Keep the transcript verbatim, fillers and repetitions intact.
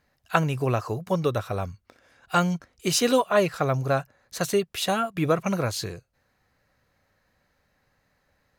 आंनि गलाखौ बन्द दाखालाम। आं एसेल' आय खालामग्रा सासे फिसा बिबार फानग्रासो।